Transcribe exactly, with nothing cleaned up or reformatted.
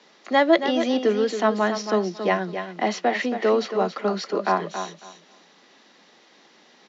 It's never easy to lose someone so young, especially those who are close to us.